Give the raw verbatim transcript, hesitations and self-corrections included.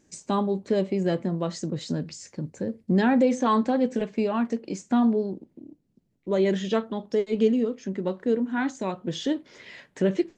İstanbul trafiği zaten başlı başına bir sıkıntı. Neredeyse Antalya trafiği artık İstanbul'la yarışacak noktaya geliyor. Çünkü bakıyorum her saat başı trafik